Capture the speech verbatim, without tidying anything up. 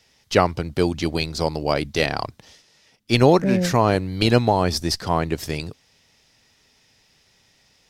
jump and build your wings on the way down. In order mm. to try and minimize this kind of thing,